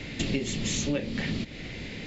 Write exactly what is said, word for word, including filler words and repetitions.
is slick.